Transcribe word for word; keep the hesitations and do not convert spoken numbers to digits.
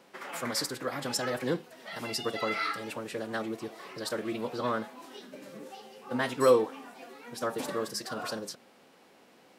from my sister's garage on a Saturday afternoon at my niece's birthday party, and just wanted to share that analogy with you as I started reading what was on the Magic Row, the starfish that grows to six hundred percent of its